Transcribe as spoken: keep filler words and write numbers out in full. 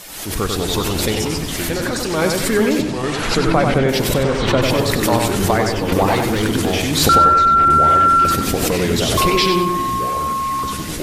Personal circumstances and are customized for your needs. Certified financial planner professionals can offer advice on a wide range of issues, support, portfolios application,